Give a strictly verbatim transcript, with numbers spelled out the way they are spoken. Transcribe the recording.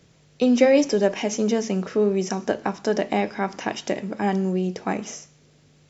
Injuries to the passengers and crew resulted after the aircraft touched the runway twice.